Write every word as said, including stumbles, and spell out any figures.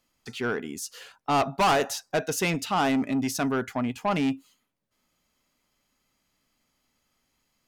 securities. Uh, but at the same time, in December twenty twenty,